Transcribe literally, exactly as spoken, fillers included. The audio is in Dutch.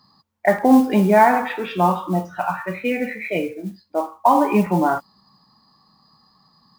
Er komt een jaarlijks verslag met geaggregeerde gegevens dat alle informatie